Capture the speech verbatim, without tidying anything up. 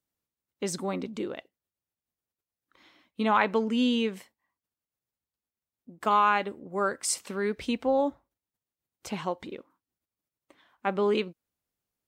is going to do it. You know, I believe God works through people to help you. I believe